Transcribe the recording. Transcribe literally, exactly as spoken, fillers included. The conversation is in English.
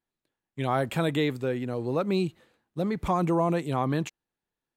You know, I kind of gave the, you know, well, let me, let me ponder on it. You know, I'm interested.